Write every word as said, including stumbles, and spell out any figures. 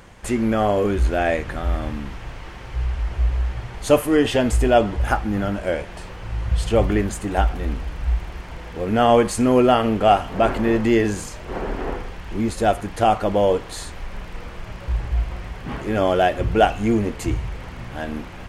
thing now is like um, sufferation still happening on earth, struggling still happening. But now it's no longer. Back in the days, we used to have to talk about, you know, like the black unity and